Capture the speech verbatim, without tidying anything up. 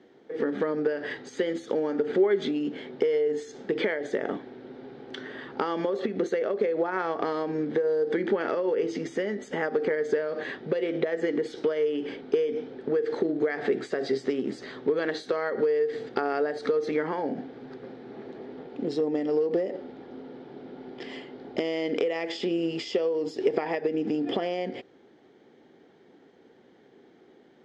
Different from the sense on the four G is the carousel. Um, most people say, okay, wow, um, the three point oh A C Sense have a carousel, but it doesn't display it with cool graphics such as these. We're going to start with, uh, let's go to your home. Zoom in a little bit. And it actually shows if I have anything planned.